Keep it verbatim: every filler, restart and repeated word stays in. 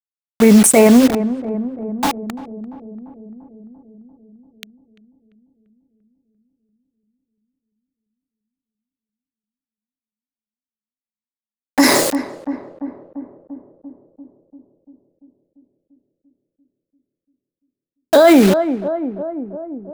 วินเซนต์เอ้ย